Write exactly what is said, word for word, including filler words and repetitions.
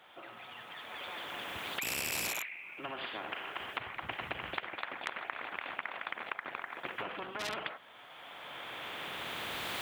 नमस्कार. आता समजा